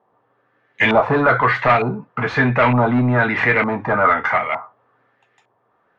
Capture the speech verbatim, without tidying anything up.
En la celda costal presenta una línea ligeramente anaranjada.